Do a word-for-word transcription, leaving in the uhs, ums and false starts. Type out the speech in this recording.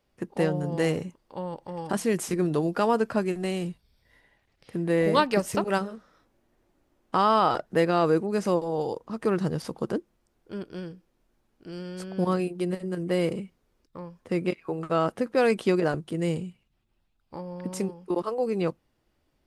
어, 그때였는데 어, 어. 사실 지금 너무 까마득하긴 해. 근데 그 공학이었어? 친구랑 아, 내가 외국에서 학교를 다녔었거든? 응, 응. 그래서 음, 공항이긴 했는데 어, 되게 뭔가 특별하게 기억에 남긴 해. 그 어. 친구도 한국인이었고